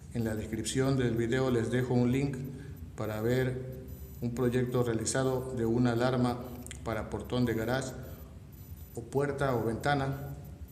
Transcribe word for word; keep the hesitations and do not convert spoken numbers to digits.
En la descripción del video les dejo un link para ver un proyecto realizado de una alarma para portón de garage o puerta o ventana